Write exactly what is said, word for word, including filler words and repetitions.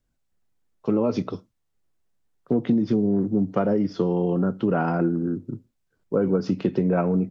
con lo básico. Como quien dice un, un paraíso natural o algo así que tenga